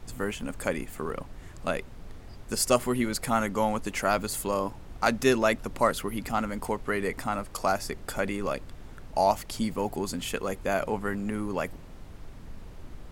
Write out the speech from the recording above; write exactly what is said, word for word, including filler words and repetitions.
version of Cudi, for real. Like, the stuff where he was kind of going with the Travis flow, I did like the parts where he kind of incorporated kind of classic Cudi, like, off-key vocals and shit like that over new, like,